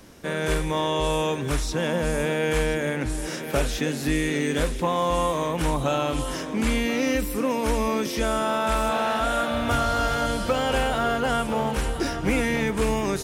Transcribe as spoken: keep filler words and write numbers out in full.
امام حسین فرش زیر پامو هم میفروشم، من پر علمو میبوسم.